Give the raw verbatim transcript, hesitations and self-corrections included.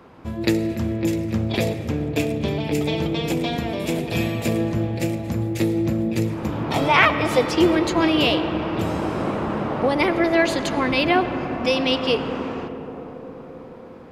And that is a T one twenty-eight. Whenever there's a tornado, they make it